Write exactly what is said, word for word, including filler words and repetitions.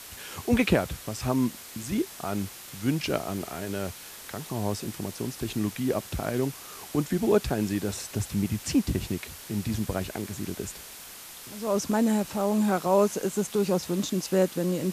Umgekehrt, was haben Sie an Wünsche an eine Krankenhausinformationstechnologieabteilung und wie beurteilen Sie, dass, dass die Medizintechnik in diesem Bereich angesiedelt ist? Also aus meiner Erfahrung heraus ist es durchaus wünschenswert, wenn die